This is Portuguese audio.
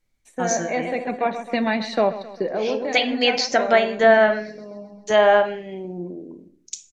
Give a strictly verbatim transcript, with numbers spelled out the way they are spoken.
Essa, Estás a essa ver? é capaz de ser mais soft. A outra era Tenho medo muito também hardcore, da, começou. da,